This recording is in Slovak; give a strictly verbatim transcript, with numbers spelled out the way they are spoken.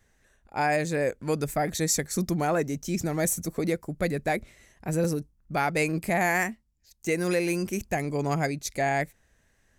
A že what the fuck, že však sú tu malé deti, normálne sa tu chodia kúpať a tak. A zrazu bábenka v tenulinkých tango nohavičkách